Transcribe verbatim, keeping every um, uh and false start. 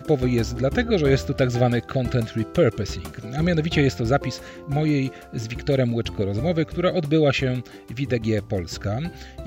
Typowy jest dlatego, że jest to tak zwany content repurposing, a mianowicie jest to zapis mojej z Wiktorem Łyczko rozmowy, która odbyła się w I D G Polska.